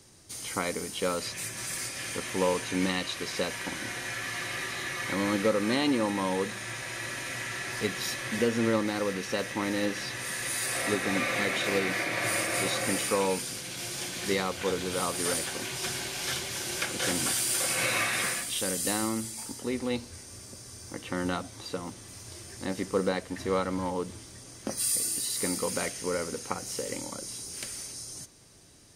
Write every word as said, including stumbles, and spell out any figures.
try to adjust the flow to match the set point. And when we go to manual mode, it's, it doesn't really matter what the set point is. We can actually just control the output of the valve directly. We can shut it down completely or turn it up. So, and if you put it back into auto mode, it's just going to go back to whatever the pot setting was.